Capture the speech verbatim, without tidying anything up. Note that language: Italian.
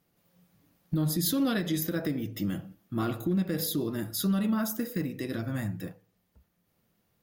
Non si sono registrate vittime, ma alcune persone sono rimaste ferite gravemente.